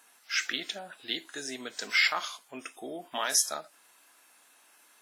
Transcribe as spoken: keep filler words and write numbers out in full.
Später lebte sie mit dem Schach- und Go-Meister